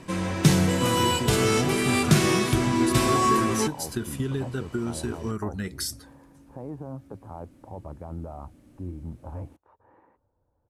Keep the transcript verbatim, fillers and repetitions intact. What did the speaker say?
Der Vierländerbörse Euronext. Faeser betreibt Propaganda gegen rechts.